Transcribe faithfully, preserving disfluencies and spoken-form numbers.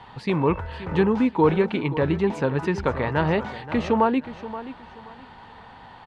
पड़ोसी मुल्क जनूबी कोरिया की इंटेलिजेंस सर्विसेज का कहना है कि शुमाली